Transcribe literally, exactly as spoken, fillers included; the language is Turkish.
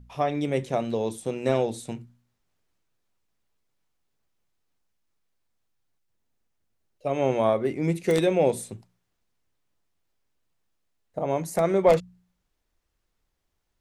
Hangi mekanda olsun, ne olsun? Tamam abi. Ümitköy'de mi olsun? Tamam. Sen mi baş